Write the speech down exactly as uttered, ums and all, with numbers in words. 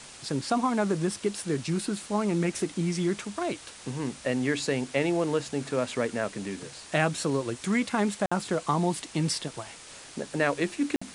And somehow or another, this gets their juices flowing and makes it easier to write. Mm-hmm. And you're saying anyone listening to us right now can do this? Absolutely. Three times faster, almost instantly. Now, if you can